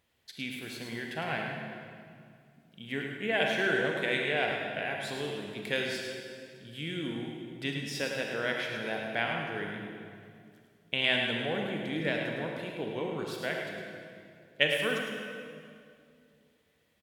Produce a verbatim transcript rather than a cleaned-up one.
Ski for some of your time, you're, yeah, sure, okay, yeah, absolutely, because you didn't set that direction or that boundary, and the more you do that, the more people will respect you. At first,